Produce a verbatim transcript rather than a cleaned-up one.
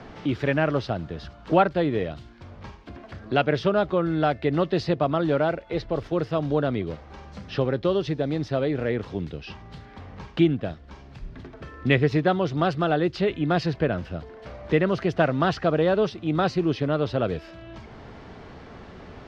y frenarlos antes. Cuarta idea. La persona con la que no te sepa mal llorar es por fuerza un buen amigo, sobre todo si también sabéis reír juntos. Quinta. Necesitamos más mala leche y más esperanza. Tenemos que estar más cabreados y más ilusionados a la vez.